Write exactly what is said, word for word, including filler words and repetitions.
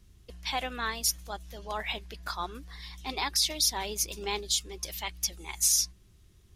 epitomized what the war had become, an exercise in management effectiveness.